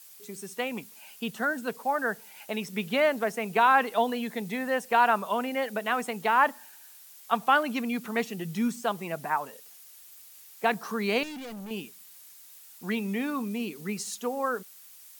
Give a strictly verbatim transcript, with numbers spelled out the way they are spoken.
to sustain me. He turns the corner and he begins by saying, God, only you can do this. God, I'm owning it. But now he's saying, God, I'm finally giving you permission to do something about it. God, create in me, renew me, restore